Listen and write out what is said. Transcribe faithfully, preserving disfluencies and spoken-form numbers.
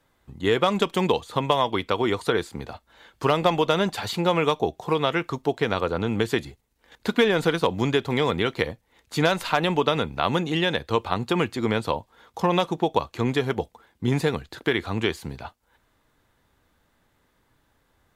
예방접종도 선방하고 있다고 역설했습니다. 불안감보다는 자신감을 갖고 코로나를 극복해 나가자는 메시지. 특별연설에서 문 대통령은 이렇게 지난 사 년보다는 남은 일 년에 더 방점을 찍으면서 코로나 극복과 경제 회복, 민생을 특별히 강조했습니다.